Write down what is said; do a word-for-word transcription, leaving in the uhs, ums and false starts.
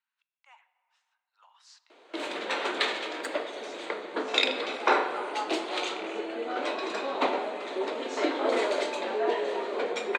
Death lost.